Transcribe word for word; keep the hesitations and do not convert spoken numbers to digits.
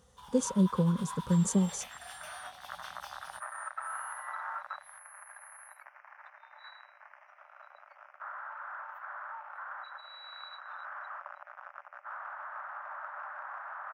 This acorn is the princess.